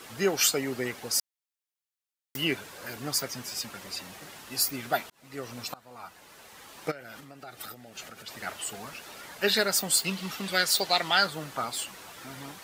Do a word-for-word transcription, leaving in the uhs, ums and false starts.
Deus saiu da equação. Seguir mil setecentos e cinquenta e cinco e se diz, bem, Deus não estava lá para mandar terremotos para castigar pessoas, a geração seguinte, no fundo, vai só dar mais um passo uhum.